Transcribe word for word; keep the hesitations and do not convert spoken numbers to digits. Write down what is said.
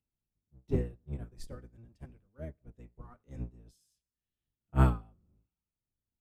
did, you know, they started the Nintendo Direct, but they brought in this um,